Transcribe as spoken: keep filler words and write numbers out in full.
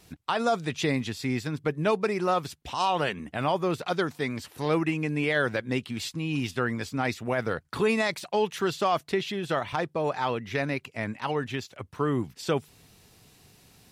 I love the change of seasons, but nobody loves pollen and all those other things floating in the air that make you sneeze during this nice weather. Kleenex Ultra Soft Tissues are hypoallergenic and allergist approved. So